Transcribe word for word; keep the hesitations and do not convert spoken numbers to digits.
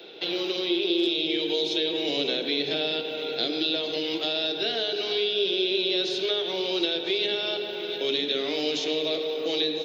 يبصرون بها أم لهم آذان يسمعون بها قل ادعوا شركاءكم